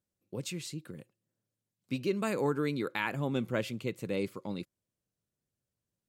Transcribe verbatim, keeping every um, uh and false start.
What's your secret? Begin by ordering your at-home impression kit today for only